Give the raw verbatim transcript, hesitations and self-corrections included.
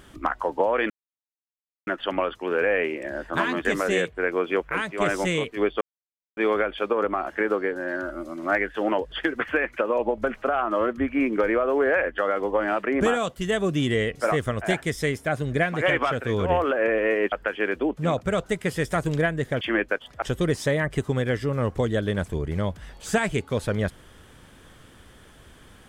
Ma Cocori insomma lo escluderei, eh, non anche mi sembra se, di essere così offensivo nei confronti di questo calciatore, ma credo che eh, non è che se uno si presenta dopo Beltrano, il Vichingo, è arrivato qui, eh, gioca Coconi la prima. Però ti devo dire, però, Stefano, te eh, che sei stato un grande calciatore, gol e a tacere tutti. No, però te che sei stato un grande calciatore, calciatore sai anche come ragionano poi gli allenatori, no? Sai che cosa mi ha